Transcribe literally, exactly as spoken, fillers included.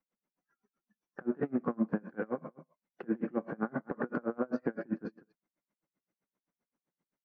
Cal tenir en compte, però, que el diclofenac pot retardar la cicatrització.